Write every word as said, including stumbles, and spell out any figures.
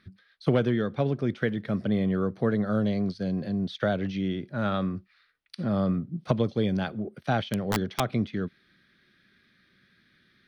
So whether you're a publicly traded company and you're reporting earnings and, and strategy um, um, publicly in that w- fashion, or you're talking to your